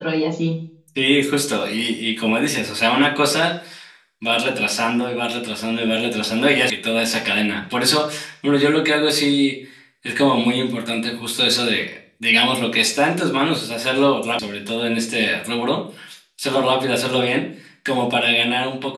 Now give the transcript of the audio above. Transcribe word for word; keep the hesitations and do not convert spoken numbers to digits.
y así. Sí, justo. Y, y como dices, o sea, una cosa va retrasando y va retrasando y va retrasando y ya es toda esa cadena. Por eso, bueno, yo lo que hago sí es como muy importante justo eso de, digamos, lo que está en tus manos, es hacerlo rápido, sobre todo en este rubro, hacerlo rápido, hacerlo bien, como para ganar un poco